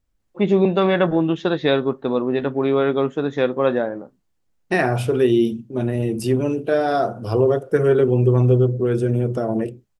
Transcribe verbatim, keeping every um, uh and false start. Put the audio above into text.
কিছু কিন্তু আমি একটা বন্ধুর সাথে শেয়ার করতে পারবো, যেটা পরিবারের কারোর সাথে শেয়ার করা যায় না। হ্যাঁ, আসলে এই মানে জীবনটা ভালো রাখতে হলে বন্ধু বান্ধবের প্রয়োজনীয়তা অনেক।